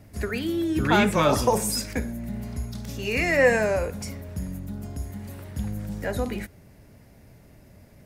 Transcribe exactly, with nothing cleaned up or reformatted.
Three, Three puzzles. puzzles. Cute. Those will be